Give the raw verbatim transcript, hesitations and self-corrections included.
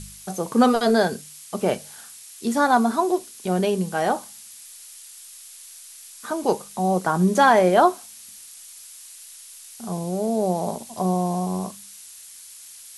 알았어. 그러면은, 오케이. 이 사람은 한국 연예인인가요? 한국, 어, 남자예요? 어, 어,